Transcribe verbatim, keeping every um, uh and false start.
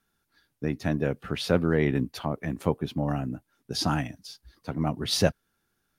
They tend to perseverate and talk and focus more on the, the science, talking about receptors.